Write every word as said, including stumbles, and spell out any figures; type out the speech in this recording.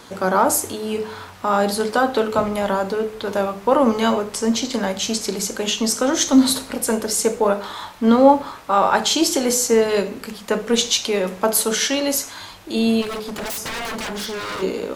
раз, и результат только меня радует, тогда как поры у меня вот значительно очистились. Я, конечно, не скажу, что на сто процентов все поры, но очистились, какие-то прыщички подсушились, и какие-то также